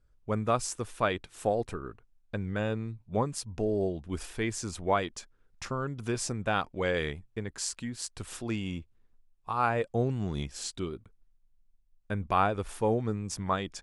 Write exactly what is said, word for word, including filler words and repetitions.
When thus the fight faltered, and men, once bold with faces white, turned this and that way in excuse to flee, I only stood, and by the foeman's might